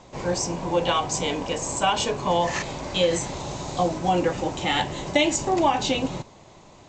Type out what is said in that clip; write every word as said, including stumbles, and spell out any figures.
person who adopts him, because Sasha Cole is a wonderful cat. Thanks for watching.